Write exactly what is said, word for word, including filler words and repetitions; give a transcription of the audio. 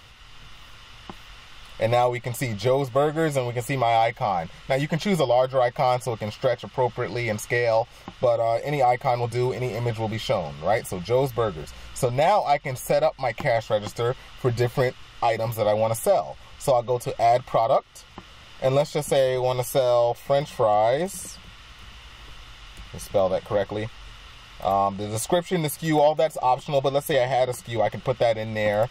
And now we can see Joe's Burgers and we can see my icon. Now you can choose a larger icon so it can stretch appropriately and scale, but uh, any icon will do, any image will be shown, right? So Joe's Burgers. So now I can set up my cash register for different items that I want to sell. So I'll go to add product, and let's just say I want to sell French fries. Let's spell that correctly. Um, the description, the S K U, all that's optional, but let's say I had a S K U, I can put that in there.